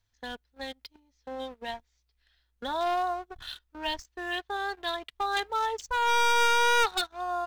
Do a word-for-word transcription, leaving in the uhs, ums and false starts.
a plenty, so rest, love, rest through the night by my side.